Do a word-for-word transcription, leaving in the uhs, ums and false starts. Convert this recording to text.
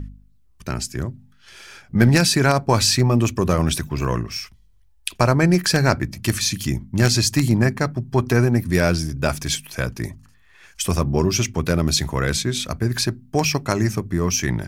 που ήταν αστείο, με μια σειρά από ασήμαντος πρωταγωνιστικούς ρόλους. Παραμένει εξαγάπητη και φυσική, μια ζεστή γυναίκα που ποτέ δεν εκβιάζει την ταύτιση του θεατή. Στο «Θα μπορούσες ποτέ να με συγχωρέσεις» απέδειξε πόσο καλή ηθοποιός είναι.